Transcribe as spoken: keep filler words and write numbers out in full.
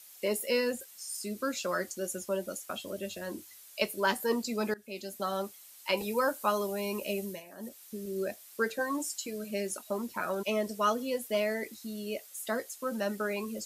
This is super short. This is one of the special editions. It's less than two hundred pages long, and you are following a man who returns to his hometown, and while he is there, he starts remembering his